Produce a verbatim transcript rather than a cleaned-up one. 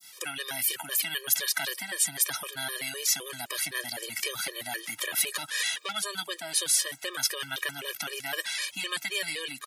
Problema de circulación en nuestras carreteras en esta jornada de hoy, según la página de la Dirección General de Tráfico. Vamos dando cuenta de esos eh, temas que van marcando la actualidad, y en materia de eólico